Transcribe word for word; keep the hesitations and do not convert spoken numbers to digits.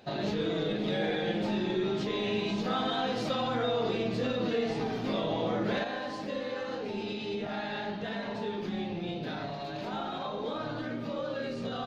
I should yearn to change my sorrow into bliss, for rest till he had that to bring me now. How wonderful is love.